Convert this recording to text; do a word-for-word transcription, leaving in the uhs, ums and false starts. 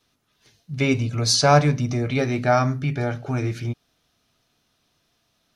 Vedi Glossario di teoria dei campi per alcune definizioni.